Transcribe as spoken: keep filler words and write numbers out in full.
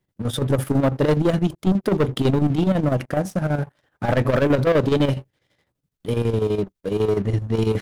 nosotros fuimos tres días distintos porque en un día no alcanzas a, a recorrerlo todo. Tienes eh, eh, desde